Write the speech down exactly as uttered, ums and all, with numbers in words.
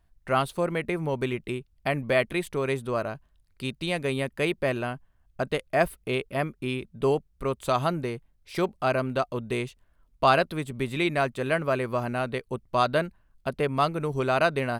ਟਰਾਂਸਫੋਰਮੇਟਿਵ mobility and battery storage ਦੁਆਰਾ ਕੀਤੀਆਂ ਗਈਆਂ ਕਈ ਪਹਿਲਾਂ ਅਤੇ ਐੱਫ ਏ ਐੱਮ ਈ ਦੋ ਪ੍ਰੋਤਸਾਹਨ ਦੇ ਸ਼ੁਭ ਆਰੰਭ ਦਾ ਉਦੇਸ਼ ਭਾਰਤ ਵਿੱਚ ਬਿਜਲੀ ਨਾਲ ਚੱਲਣ ਵਾਲੇ ਵਾਹਨਾਂ ਦੇ ਉਤਪਾਦਨ ਅਤੇ ਮੰਗ ਨੂੰ ਹੁਲਾਰਾ ਦੇਣਾ